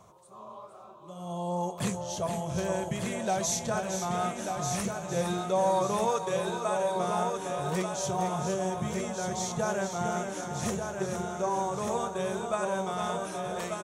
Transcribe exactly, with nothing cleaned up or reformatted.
شاه بی لشکر من دلدار و دلبر من، ای شاه بی لشکر من دلدار و دلبر من.